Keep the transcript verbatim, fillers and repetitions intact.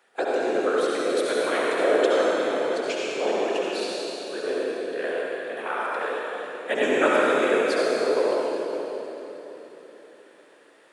At the university, I spent my entire time in the position of languages, living, dead, and half dead, and knew nothing of the outside world.